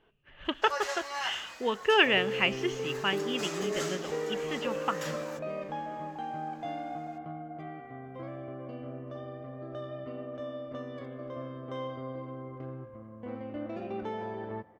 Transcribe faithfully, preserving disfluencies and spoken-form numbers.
我个人还是喜欢一零一的那种一次就放的。